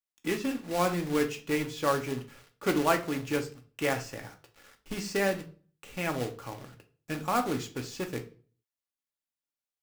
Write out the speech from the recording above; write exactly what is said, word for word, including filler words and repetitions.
isn't one in which Dave Sargent could likely just guess at. He said camel-colored, an oddly specific